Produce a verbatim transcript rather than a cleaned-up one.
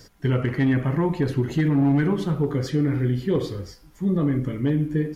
De la pequeña parroquia surgieron numerosas vocaciones religiosas, fundamentalmente